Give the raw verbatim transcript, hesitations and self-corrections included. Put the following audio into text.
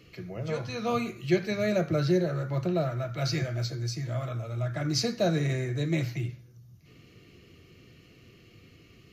Qué bueno. Yo te doy, yo te doy la playera, voy a mostrar la, la playera, me hacen decir ahora, la, la camiseta de, de Messi.